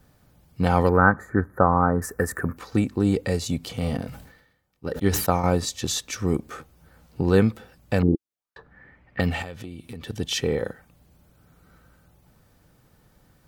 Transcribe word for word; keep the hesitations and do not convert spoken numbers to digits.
Now relax your thighs as completely as you can. Let your thighs just droop, limp and light and heavy into the chair.